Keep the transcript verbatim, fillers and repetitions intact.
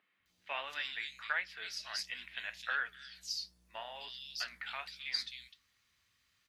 Following the Crisis on Infinite Earths, Maul's uncostumed